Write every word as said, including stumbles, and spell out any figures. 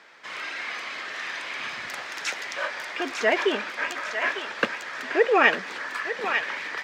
Good doggy. Good doggy. Good one. Good one.